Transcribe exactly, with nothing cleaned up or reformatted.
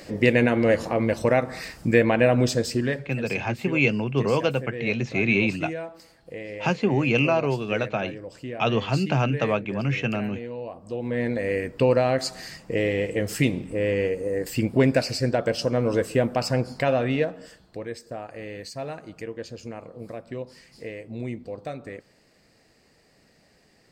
vienen a mejorar de manera muy sensible. ಯಾಕೆಂದರೆ ಹಸಿವು ಎನ್ನುವುದು ರೋಗದ ಪಟ್ಟಿಯಲ್ಲಿ ಸೇರಿಯೇ ಇಲ್ಲ. ಹಸಿವು ಎಲ್ಲ ರೋಗಗಳ ತಾಯಿ. ಅದು ಹಂತ ಹಂತವಾಗಿ ಮನುಷ್ಯನನ್ನು abdomen, eh, tórax, eh, en fin, eh, cincuenta sesenta personas nos decían pasan cada día por esta eh, sala y creo que ese es una, un ratio eh, muy importante.